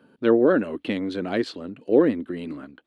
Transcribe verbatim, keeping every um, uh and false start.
There were no kings in Iceland or in Greenland.